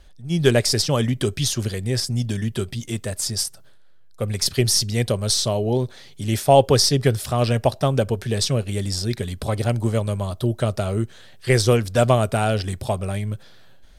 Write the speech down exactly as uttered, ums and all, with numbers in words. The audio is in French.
ni de l'accession à l'utopie souverainiste, ni de l'utopie étatiste. Comme l'exprime si bien Thomas Sowell, il est fort possible qu'une frange importante de la population ait réalisé que les programmes gouvernementaux, quant à eux, résolvent davantage les problèmes